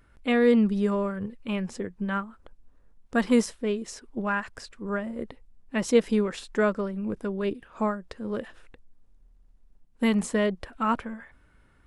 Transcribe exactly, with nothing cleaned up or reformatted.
Arinbjorn answered not, but his face waxed red, as if he were struggling with a weight hard to lift. Then said to Otter,